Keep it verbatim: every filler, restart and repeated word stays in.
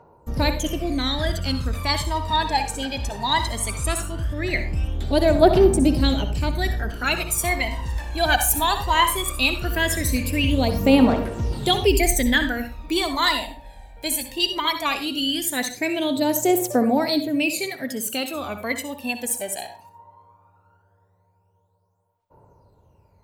Practical knowledge and professional contacts needed to launch a successful career. Whether looking to become a public or private servant, you'll have small classes and professors who treat you like family. Don't be just a number, be a lion. Visit piedmont.edu slash criminal justice for more information or to schedule a virtual campus visit.